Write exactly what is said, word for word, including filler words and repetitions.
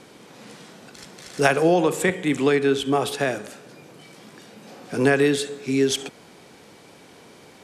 that all effective leaders must have, and that is he is